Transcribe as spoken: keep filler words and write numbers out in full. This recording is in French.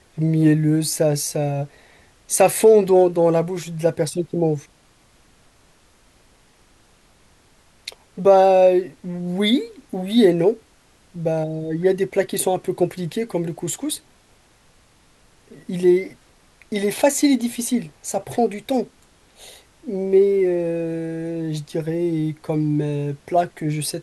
mielleux, ça, ça, ça fond dans, dans la bouche de la personne qui mange. Bah oui, oui et non. Bah il y a des plats qui sont un peu compliqués comme le couscous. Il est, il est facile et difficile, ça prend du temps. Mais euh, je dirais comme euh, plat que je sais